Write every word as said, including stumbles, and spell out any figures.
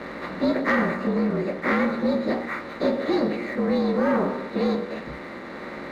If our views are taken, it thinks we won't think.